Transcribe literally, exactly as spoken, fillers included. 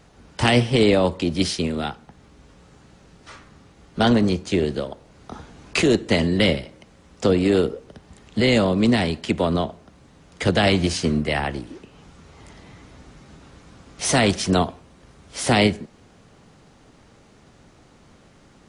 太平洋沖地震はマグニチュード きゅうてんゼロ という例を見ない規模の巨大地震であり、被災地の被災